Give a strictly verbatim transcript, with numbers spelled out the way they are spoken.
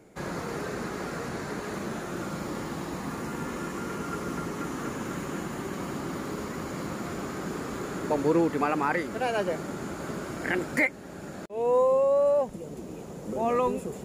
Pemburu di malam hari. Kena aja. Kena. Oh, bolong.